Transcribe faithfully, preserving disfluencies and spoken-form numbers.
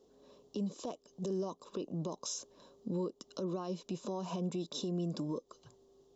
In fact, the lock-rate box would arrive before Henry came in to work.